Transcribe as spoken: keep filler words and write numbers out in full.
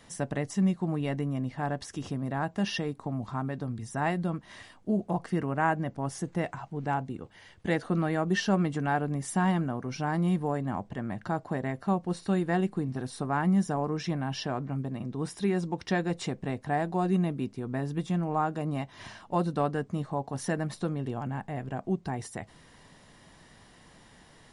sa predsjednikom Ujedinjenih Arapskih Emirata šejkom Muhamedom bin Zayedom u okviru radne posete Abu Dabiju. Prethodno je obišao međunarodni sajam naoružanja i vojne opreme. Kako je rekao, postoji veliko interesovanje za oružje naše odbrambene industrije, zbog čega će pre kraja godine biti obezbeđeno ulaganje od dodatnih oko sedamsto miliona evra u taj sektor.